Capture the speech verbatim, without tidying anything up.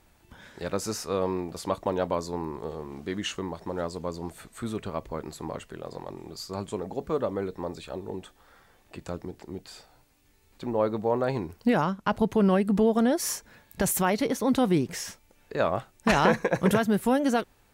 Ja, das ist, ähm, das macht man ja bei so einem ähm, Babyschwimmen, macht man ja so bei so einem Physiotherapeuten zum Beispiel. Also man, das ist halt so eine Gruppe, da meldet man sich an und geht halt mit, mit dem Neugeborenen dahin. Ja, apropos Neugeborenes, das zweite ist unterwegs. Ja. Ja, und du hast mir vorhin gesagt,